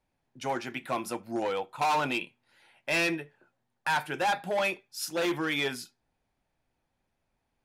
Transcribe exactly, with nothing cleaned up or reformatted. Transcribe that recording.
Georgia becomes a royal colony. And after that point, slavery is